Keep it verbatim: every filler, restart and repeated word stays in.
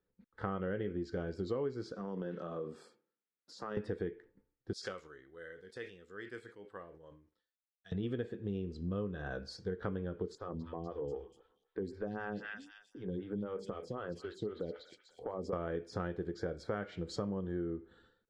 Kant or any of these guys, there's always this element of scientific discovery where they're taking a very difficult problem, and even if it means monads, they're coming up with some model. There's that, you know, even though it's not science, there's sort of that quasi-scientific satisfaction of someone who